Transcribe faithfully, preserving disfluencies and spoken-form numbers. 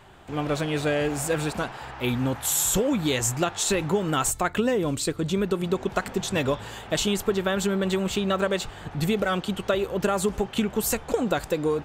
Mam wrażenie, że zewrzeć na... Ej, no co jest? Dlaczego nas tak leją? Przechodzimy do widoku taktycznego. Ja się nie spodziewałem, że my będziemy musieli nadrabiać dwie bramki tutaj od razu po kilku sekundach tego,